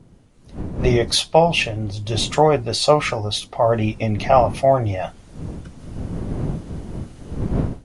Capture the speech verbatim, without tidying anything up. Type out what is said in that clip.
The expulsions destroyed the Socialist Party in California.